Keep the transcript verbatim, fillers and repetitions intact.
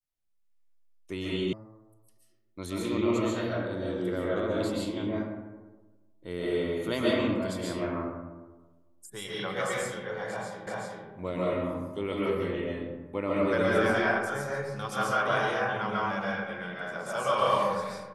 Sí, no sé si conoces el, el, el creador de Vice City, ¿no? Eh, Fleming, que se llama. Sí, creo que sí, creo que es Casio, Casio. Bueno, Bueno, tú lo tú lo escogerías. escogerías. Bueno, Bueno, Manuel, pero desde entonces acá entonces no no sabría ni sabría una una moneda moneda de de mi casa, solo